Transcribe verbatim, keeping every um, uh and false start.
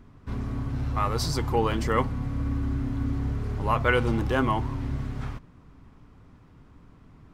Wow, this is a cool intro. A lot better than the demo.